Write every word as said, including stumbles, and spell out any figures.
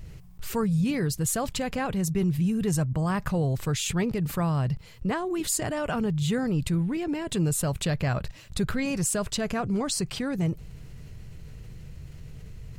For years, the self-checkout has been viewed as a black hole for shrink and fraud. Now we've set out on a journey to reimagine the self-checkout, to create a self-checkout more secure than